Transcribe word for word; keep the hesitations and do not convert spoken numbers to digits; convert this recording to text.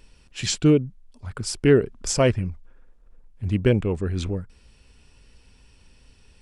She stood like a spirit beside him, and he bent over his work.